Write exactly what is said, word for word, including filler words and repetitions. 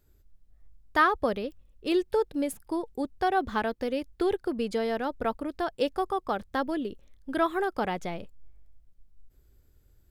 ତା'ପରେ ଇଲତୁତମିଶକୁ ଉତ୍ତର ଭାରତରେ ତୁର୍କ ବିଜୟର ପ୍ରକୃତ ଏକକ କର୍ତ୍ତା ବୋଲି ଗ୍ରହଣ କରାଯାଏ ।